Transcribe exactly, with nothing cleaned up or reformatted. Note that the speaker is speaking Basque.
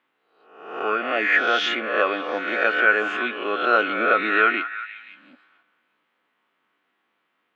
Poema itxura simple hauen komplikazioaren fruitu ote da libera bide hori?